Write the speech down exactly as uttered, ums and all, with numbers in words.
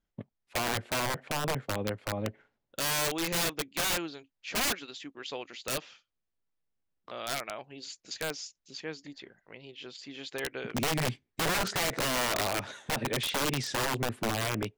Father, father, father, father, father. Uh, we have the guy who's in charge of the super soldier stuff. Uh, I don't know. He's this guy's this guy's D tier. I mean, he's just he's just there to. He looks like a, a, a shady salesman from Miami.